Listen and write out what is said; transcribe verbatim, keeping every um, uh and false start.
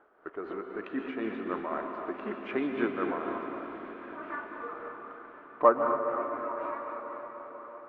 Because they keep changing their minds. They keep changing their minds. Pardon?